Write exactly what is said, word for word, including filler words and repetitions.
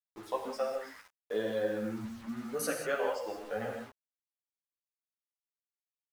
كورسات مثلا نسك فيها اصلا، فاهم؟